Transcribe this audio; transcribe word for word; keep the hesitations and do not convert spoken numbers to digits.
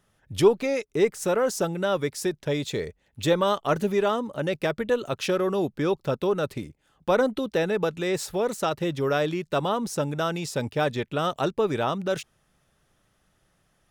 જો કે, એક સરળ સંજ્ઞા વિકસિત થઈ છે જેમાં અર્ધવિરામ અને કેપિટલ અક્ષરોનો ઉપયોગ થતો નથી, પરંતુ તેને બદલે સ્વર સાથે જોડાયેલી તમામ સંજ્ઞાની સંખ્યા જેટલાં અલ્પવિરામ દર્શાવાય છે.